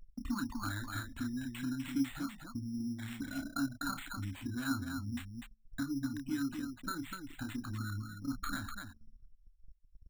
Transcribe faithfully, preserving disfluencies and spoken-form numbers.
to inquire after Excellency's health and accustomed to them, and not feel first, as it were, oppressed.